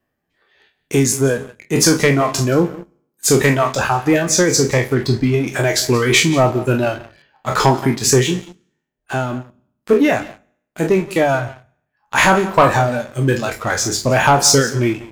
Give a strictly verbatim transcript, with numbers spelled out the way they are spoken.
is that it's okay not to know. It's okay not to have the answer. It's okay for it to be an exploration rather than a, a concrete decision. Um, but yeah, I think uh, I haven't quite had a, a midlife crisis, but I have certainly